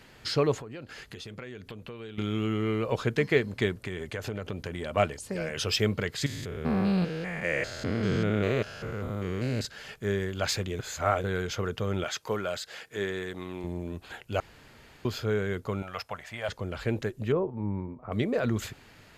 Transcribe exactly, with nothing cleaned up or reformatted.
Solo follón, que siempre hay el tonto del ojete que, que, que, que hace una tontería, vale, sí. Eso siempre existe. Eh, la seriedad, eh, sobre todo en las colas, eh, la luz eh, con los policías, con la gente. Yo, a mí me alucina